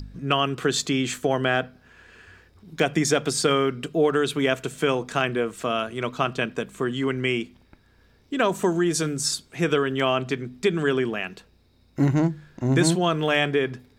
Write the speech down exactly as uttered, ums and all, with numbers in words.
non-prestige format. Got these episode orders we have to fill, kind of, uh, you know, content that for you and me, you know, for reasons hither and yon, didn't didn't really land. Mm-hmm. Mm-hmm. This one landed